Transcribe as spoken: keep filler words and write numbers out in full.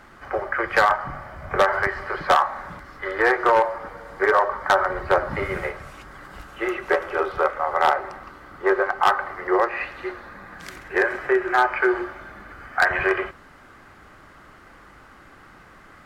Współczucia dla Chrystusa i Jego wyrok kanonizacyjny. Dziś będziesz ze mną w raju. Jeden akt miłości więcej znaczył aniżeli